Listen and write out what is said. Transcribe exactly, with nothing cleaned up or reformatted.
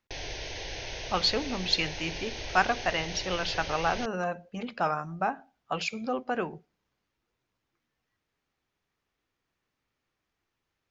El seu nom científic fa referència a la serralada de Vilcabamba, al sud del Perú.